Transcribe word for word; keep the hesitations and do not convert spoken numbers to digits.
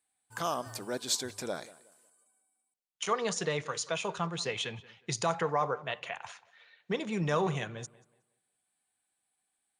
com to register today. Joining us today for a special conversation is Doctor Robert Metcalfe. Many of you know him as